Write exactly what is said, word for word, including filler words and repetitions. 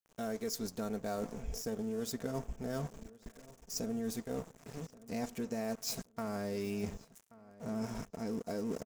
uh, I guess was done about seven years ago now. Seven years ago. Mm-hmm. After that, I, uh, I, I